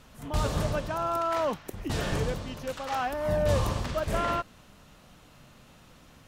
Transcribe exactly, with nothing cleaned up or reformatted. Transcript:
Mask को बचाओ, ये मेरे पीछे पड़ा है, बचाओ।